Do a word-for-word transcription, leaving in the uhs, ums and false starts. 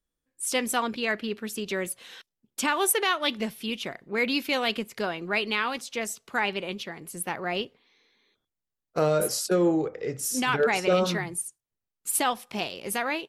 stem cell and P R P procedures. Tell us about like the future. Where do you feel like it's going? Right now, it's just private insurance. Is that right? Uh, so it's not private some... insurance, self-pay. Is that right?